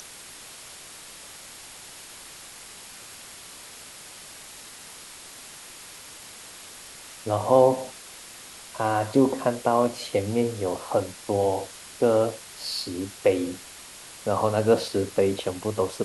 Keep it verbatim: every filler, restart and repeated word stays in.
然后他就看到前面有很多个石碑，然后那个石碑全部都是